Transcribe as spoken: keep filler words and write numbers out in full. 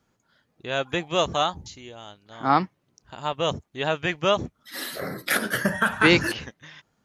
You have big birth, huh? Yeah, no. Um? Ha birth. You have big birth? Big.